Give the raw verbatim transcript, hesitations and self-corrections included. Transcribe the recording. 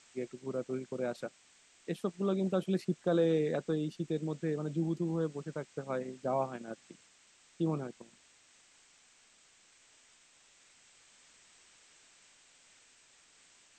গিয়ে একটু ঘোরাঘুরি করে আসা, এসব গুলো কিন্তু আসলে শীতকালে এত এই শীতের মধ্যে মানে জুবুথুবু হয়ে বসে থাকতে হয়, যাওয়া হয় না আর কি। কি মনে হয় তোমার?